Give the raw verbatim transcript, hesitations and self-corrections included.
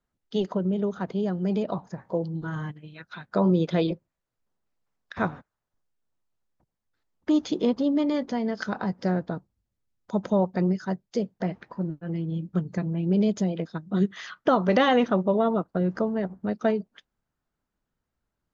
กี่คนไม่รู้ค่ะที่ยังไม่ได้ออกจากกรมมาอะไรอย่างเงี้ยค่ะก็มีทยอยค่ะ บี ที เอส นี่ไม่แน่ใจนะคะอาจจะแบบพอๆกันไหมคะเจ็ดแปดคนอะไรนี้เหมือนกันไหมไม่แน่ใจเลยค่ะตอบไม่ได้เลยค่ะเพราะว่าแบบเออก็แบบไม่ค่อย